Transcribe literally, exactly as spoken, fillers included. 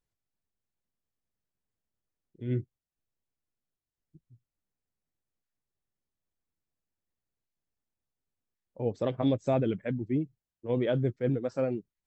مم. هو بصراحه محمد سعد اللي بحبه فيه ان هو بيقدم فيلم مثلا